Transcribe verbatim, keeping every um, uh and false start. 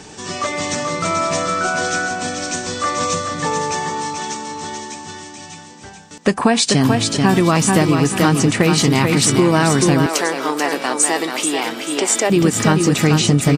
The question, the question, how do I study with concentration after school hours? I return home at about seven p m to study with concentrations and